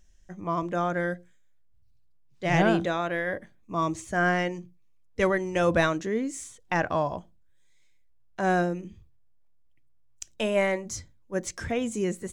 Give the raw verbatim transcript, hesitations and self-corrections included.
mom, daughter, daddy, yeah. daughter, mom, son. There were no boundaries at all. Um, and what's crazy is this